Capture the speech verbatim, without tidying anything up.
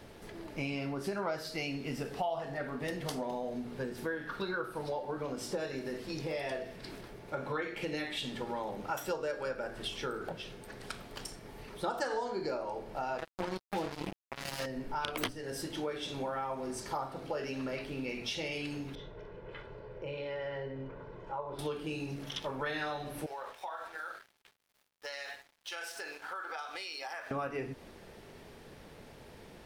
And what's interesting is that Paul had never been to Rome, but it's very clear from what we're going to study that he had a great connection to Rome. I feel that way about this church. It's not that long ago, uh, and I was in a situation where I was contemplating making a change, and I was looking around for a partner that Justin heard about me. I have no idea who